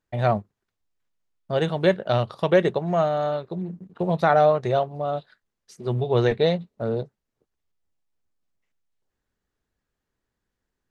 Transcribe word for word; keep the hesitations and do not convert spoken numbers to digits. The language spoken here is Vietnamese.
Anh không. Ờ thì không biết, ờ, không biết thì cũng ờ, cũng cũng không sao đâu, thì ông ờ, dùng Google dịch ấy. Ừ.